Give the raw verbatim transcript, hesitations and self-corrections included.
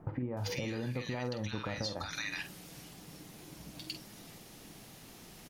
F I A, el evento clave en su carrera.